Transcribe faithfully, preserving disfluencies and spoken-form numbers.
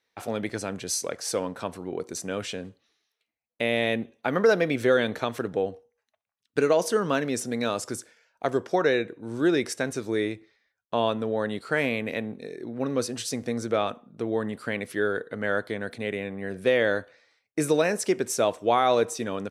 only because I'm just like so uncomfortable with this notion. And I remember that made me very uncomfortable, but it also reminded me of something else, because I've reported really extensively on the war in Ukraine. And one of the most interesting things about the war in Ukraine, if you're American or Canadian and you're there, is the landscape itself. While it's, you know, in the